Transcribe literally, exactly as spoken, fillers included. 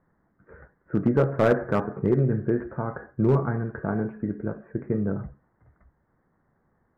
Zu dieser Zeit gab es neben dem Wildpark nur einen kleinen Spielplatz für Kinder.